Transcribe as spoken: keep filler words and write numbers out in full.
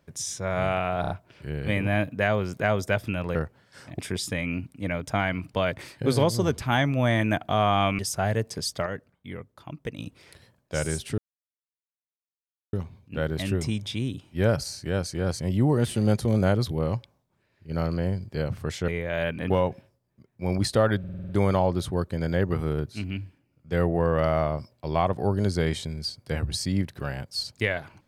It's, uh, yeah. I mean, that, that was, that was definitely sure. interesting, you know, time, but it was yeah, also yeah. the time when, um, decided to start your company. That is true. That is true. N T G. Yes, yes, yes. And you were instrumental in that as well. You know what I mean? Yeah, for sure. Yeah. And, and well, when we started doing all this work in the neighborhoods, mm-hmm. there were uh, a lot of organizations that received grants. Yeah.